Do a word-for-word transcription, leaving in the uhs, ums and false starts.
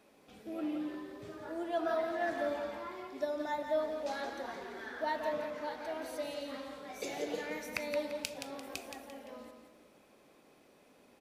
uno más uno, dos, dos más dos, cuatro, cuatro más cuatro, seis, seis más seis, dos.